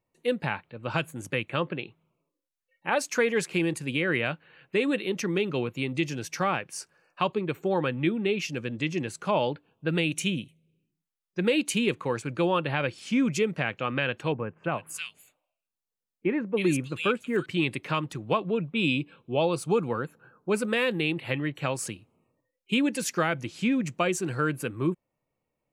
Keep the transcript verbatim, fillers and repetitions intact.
impact of the Hudson's Bay Company. As traders came into the area, they would intermingle with the indigenous tribes, helping to form a new nation of indigenous called the Métis. The Métis, of course, would go on to have a huge impact on Manitoba itself. It is believed the first European to come to what would be Wallace Woodworth was a man named Henry Kelsey. He would describe the huge bison herds that moved